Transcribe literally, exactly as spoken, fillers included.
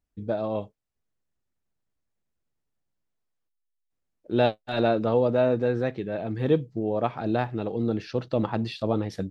بقى اه. لا لا، ده هو ده ده ذكي، ده قام هرب وراح قال لها احنا لو قلنا للشرطه ما حدش طبعا هيصدق.